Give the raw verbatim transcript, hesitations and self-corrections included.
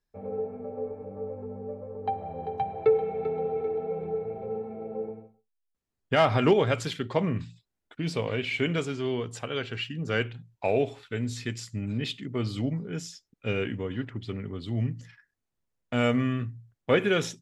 Ja, hallo, herzlich willkommen. Grüße euch. Schön, dass ihr so zahlreich erschienen seid, auch wenn es jetzt nicht über Zoom ist, äh, über YouTube, sondern über Zoom. Ähm, heute das